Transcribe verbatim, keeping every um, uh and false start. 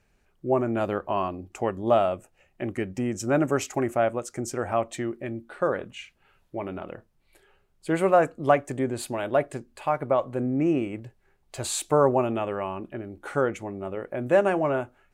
one another on toward love and good deeds. And then in verse twenty-five, let's consider how to encourage one another. So here's what I'd like to do this morning. I'd like to talk about the need to spur one another on and encourage one another. And then I want to